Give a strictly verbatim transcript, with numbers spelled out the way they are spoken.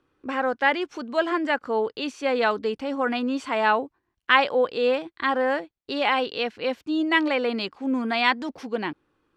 भारतारि फुटबल हान्जाखौ एशियायाव दैथायहरनायनि सायाव आइ अ ए आरो ए आइ एफ एफनि नांलायलायनायखौ नुनाया दुखु गोनां।